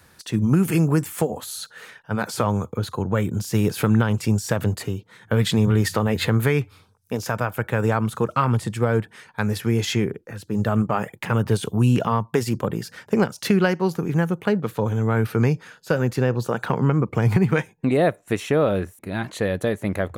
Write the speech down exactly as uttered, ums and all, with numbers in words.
to Moving with Force. And that song was called Wait and See. It's from nineteen seventy, originally released on H M V. In South Africa, the album's called Armitage Road, and this reissue has been done by Canada's We Are Busybodies. I think that's two labels that we've never played before in a row for me. Certainly two labels that I can't remember playing anyway. Yeah, for sure. Actually, I don't think I've